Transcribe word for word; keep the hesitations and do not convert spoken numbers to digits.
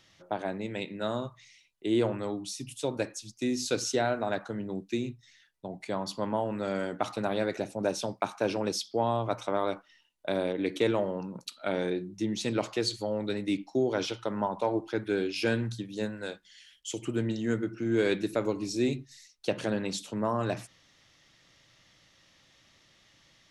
par année maintenant. Et on a aussi toutes sortes d'activités sociales dans la communauté. Donc, en ce moment, on a un partenariat avec la Fondation Partageons l'Espoir, à travers euh, lequel on, euh, des musiciens de l'orchestre vont donner des cours, agir comme mentors auprès de jeunes qui viennent euh, surtout de milieux un peu plus euh, défavorisés, qui apprennent un instrument. La